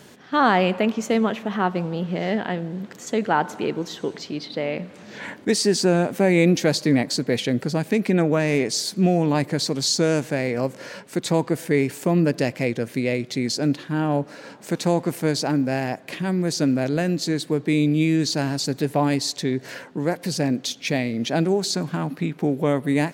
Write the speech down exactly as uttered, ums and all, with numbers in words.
Hi, thank you so much for having me here. I'm so glad to be able to talk to you today. This is a very interesting exhibition because I think in a way it's more like a sort of survey of photography from the decade of the eighties and how photographers and their cameras and their lenses were being used as a device to represent change, and also how people were reacting